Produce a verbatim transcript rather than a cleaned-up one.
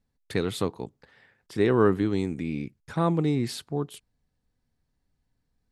Taylor Sokol. Today we're reviewing the comedy sports